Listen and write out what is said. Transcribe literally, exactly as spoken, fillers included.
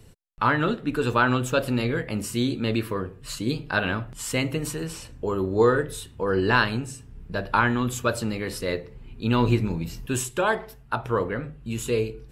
Arnold because of Arnold Schwarzenegger, and C maybe for C, I don't know. Sentences or words or lines that Arnold Schwarzenegger said in all his movies. To start a program, you say